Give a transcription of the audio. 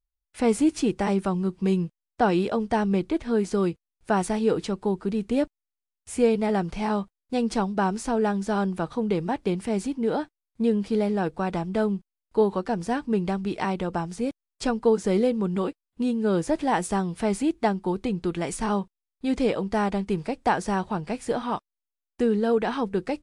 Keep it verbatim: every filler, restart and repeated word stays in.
Fezit chỉ tay vào ngực mình, tỏ ý ông ta mệt đứt hơi rồi và ra hiệu cho cô cứ đi tiếp. Sienna làm theo, nhanh chóng bám sau Lang John và không để mắt đến Fezit nữa, nhưng khi len lỏi qua đám đông, cô có cảm giác mình đang bị ai đó bám giết. Trong cô dấy lên một nỗi nghi ngờ rất lạ rằng Fezit đang cố tình tụt lại sau, như thể ông ta đang tìm cách tạo ra khoảng cách giữa họ. Từ lâu đã học được cách